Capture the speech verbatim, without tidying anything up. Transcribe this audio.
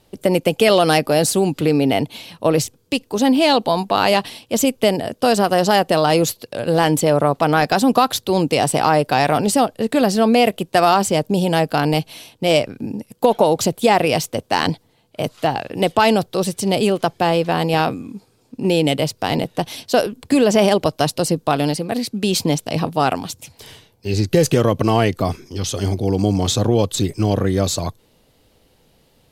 Sitten niiden kellonaikojen sumpliminen olisi pikkusen helpompaa ja, ja sitten toisaalta jos ajatellaan just Länsi-Euroopan aikaa, se on kaksi tuntia se aikaero, niin se on, kyllä se on merkittävä asia, että mihin aikaan ne, ne kokoukset järjestetään, että ne painottuu sitten sinne iltapäivään ja niin edespäin, että se, kyllä se helpottaisi tosi paljon esimerkiksi bisnestä ihan varmasti. Niin siis Keski-Euroopan aika, jossa johon kuuluu muun muassa Ruotsi, Norja, Saksa,